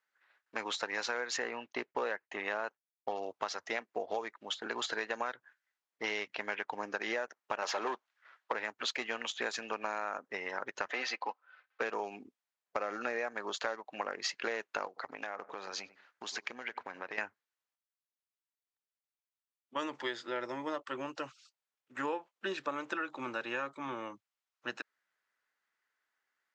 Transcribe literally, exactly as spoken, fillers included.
Me gustaría saber si hay un tipo de actividad o pasatiempo o hobby, como a usted le gustaría llamar, eh, que me recomendaría para salud. Por ejemplo, es que yo no estoy haciendo nada de ahorita físico, pero para darle una idea, me gusta algo como la bicicleta o caminar o cosas así. ¿Usted qué me recomendaría? Bueno, pues la verdad, muy buena pregunta. Yo principalmente le recomendaría como meter